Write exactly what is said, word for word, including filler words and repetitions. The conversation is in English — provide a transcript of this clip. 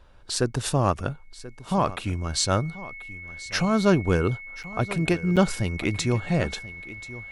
said the father. Hark you, my son, try as I will, I can get nothing into your head.